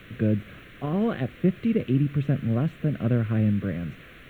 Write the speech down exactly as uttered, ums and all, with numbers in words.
goods, all at fifty to eighty percent less than other high-end brands.